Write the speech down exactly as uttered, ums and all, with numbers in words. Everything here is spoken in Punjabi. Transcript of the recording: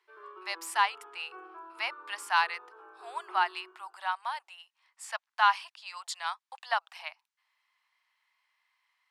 ਵੈਬਸਾਈਟ ਤੇ ਵੈਬ ਪ੍ਰਸਾਰਿਤ ਹੋਣ ਵਾਲੇ ਪ੍ਰੋਗਰਾਮਾਂ ਦੀ ਸਪਤਾਹਿਕ ਯੋਜਨਾ ਉਪਲਬਧ ਹੈ।